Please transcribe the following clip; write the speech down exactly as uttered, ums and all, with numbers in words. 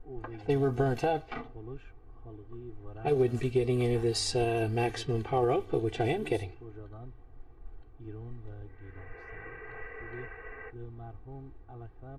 If they were burnt up, I wouldn't be getting any of this uh, maximum power output, which I am getting.